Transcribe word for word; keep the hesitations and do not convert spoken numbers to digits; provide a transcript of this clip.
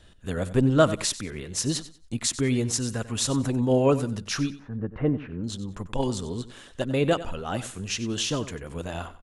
There have been love experiences, experiences that were something more than the treats and attentions and proposals that made up her life when she was sheltered over there.